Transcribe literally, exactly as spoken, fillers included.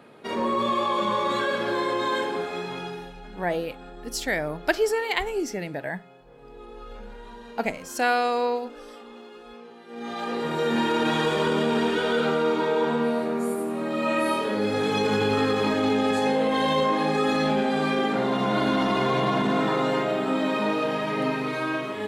Right. It's true. But he's getting, I think he's getting better. Okay, so...